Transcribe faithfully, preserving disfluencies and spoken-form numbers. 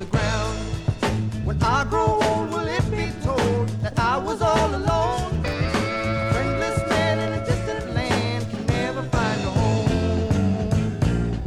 the ground. When I grow old, will it be told that I was all alone? A friendless man in a distant land can never find a home.